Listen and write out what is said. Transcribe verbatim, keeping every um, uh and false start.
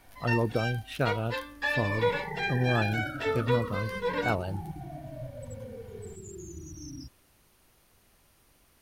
aelodau, siarad, ffordd, ymlaen, gefnogaeth, Elen.